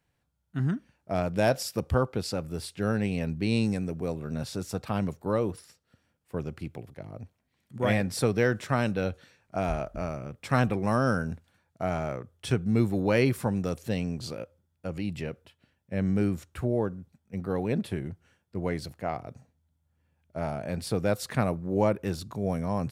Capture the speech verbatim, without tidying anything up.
Mm-hmm. Uh, that's the purpose of this journey and being in the wilderness. It's a time of growth for the people of God. Right. And so they're trying to uh, uh, trying to learn uh, to move away from the things of Egypt and move toward and grow into the ways of God. Uh, and so that's kind of what is going on.